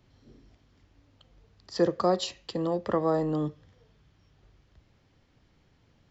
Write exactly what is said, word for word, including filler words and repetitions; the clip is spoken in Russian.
циркач кино про войну